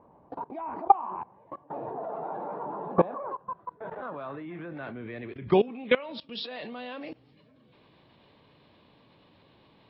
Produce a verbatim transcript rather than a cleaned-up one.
Yeah, come on. Better? Oh, well, you're in that movie anyway. The Golden Girls was set in Miami.